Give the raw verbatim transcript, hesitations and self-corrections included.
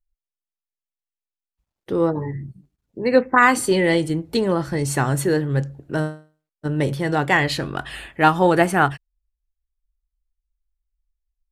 对，那个发行人已经定了很详细的什么，呃，每天都要干什么。然后我在想，